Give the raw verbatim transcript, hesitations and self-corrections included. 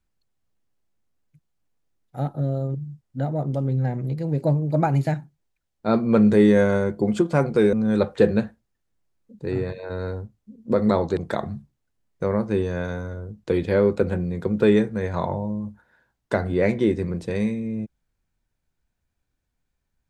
Ờ, ờ, đó bọn bọn mình làm những công việc, còn còn bạn thì sao? À, mình thì ờ, cũng xuất thân từ lập trình á, thì À, ờ, ban đầu tìm cộng, sau đó thì ờ, tùy theo tình hình công ty á, này họ cần dự án gì thì mình sẽ